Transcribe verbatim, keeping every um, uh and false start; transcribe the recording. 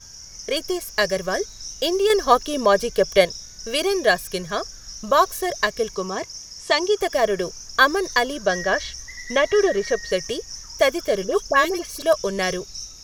Riteish Agarwal, Indian hockey మాజీ captain Viren Rasquinha, boxer Akhil Kumar, సంగీతకారుడు Aman Ali Bangash, నటుడు రిషబ్ శెట్టి తదితరులు ప్యానలిస్టుల్లో ఉన్నారు.